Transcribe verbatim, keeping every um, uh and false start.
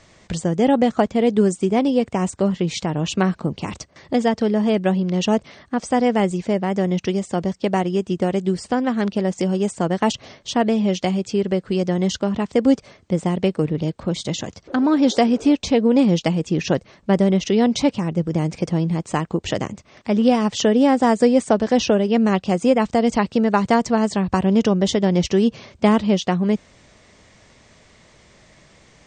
زاده را به خاطر دزدیدن یک دستگاه ریش‌تراش محکوم کرد. عزت‌الله ابراهیم نژاد، افسر وظیفه و دانشجوی سابق که برای دیدار دوستان و همکلاسی‌های سابقش شب هجدهم تیر به کوی دانشگاه رفته بود، به ضرب گلوله کشته شد. اما هجدهم تیر چگونه هجدهم تیر شد و دانشجویان چه کرده بودند که تا این حد سرکوب شدند؟ علی افشاری از اعضای سابق شورای مرکزی دفتر تحکیم وحدت و از رهبران جنبش دانشجویی در هجدهم